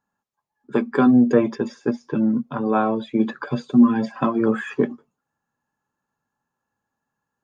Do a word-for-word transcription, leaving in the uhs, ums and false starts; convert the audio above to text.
The gun data system allows you to customize how your ship